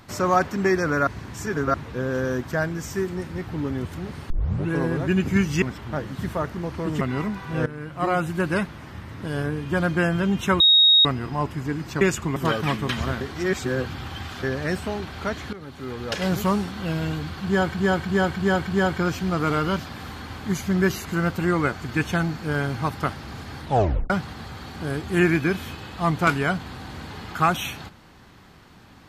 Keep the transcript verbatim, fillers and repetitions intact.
Sabahattin Bey ile beraber e, kendisi ne, ne kullanıyorsunuz? E, bin iki yüz G. Hayır, iki farklı motor kullanıyorum. Evet. E, arazide de e, gene B M W'nin Chevrolet kullanıyorum. altı yüz elli Chevrolet kullanıyorum. Farklı motorum var. Evet. E, e, en son kaç kilometre yol yaptınız? En son e, diğer diğer diğer diğer diğer arkadaşımla beraber üç bin beş yüz kilometre yol yaptık geçen e, hafta. Oh. E, Eğridir, Antalya, Kaş,